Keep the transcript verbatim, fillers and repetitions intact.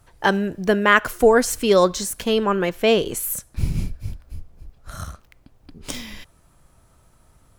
um, the Mac force field just came on my face.